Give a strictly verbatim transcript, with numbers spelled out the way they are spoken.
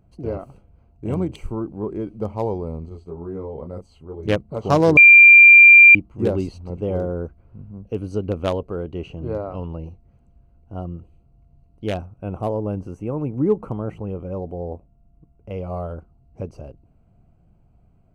stuff. Yeah. The and only true, it, the HoloLens is the real, and that's really... Yep, that's HoloLens released yes, their... Mm-hmm. It was a developer edition yeah. only. Um, yeah, and HoloLens is the only real commercially available A R headset.